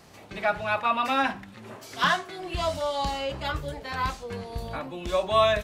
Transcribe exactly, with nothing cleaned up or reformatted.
Ini kampung apa, Mama? Kampung Yoboy, Kampung Tarapung. Kampung Yoboy.